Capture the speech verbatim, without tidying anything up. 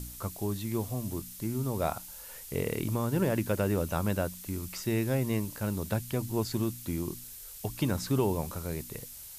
加工事業本部っていうのが、えー、今までのやり方ではダメだっていう既成概念からの脱却をするっていう大きなスローガンを掲げて